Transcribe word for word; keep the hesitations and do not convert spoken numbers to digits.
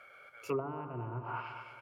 สุราษฎร์อะนะ